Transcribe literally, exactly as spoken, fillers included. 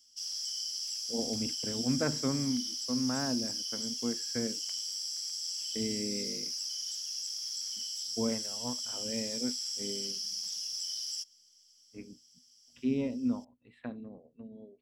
O, o mis preguntas son, son malas, también puede ser. Eh, bueno, a ver. Eh, eh, ¿qué? No, esa no, no me gusta.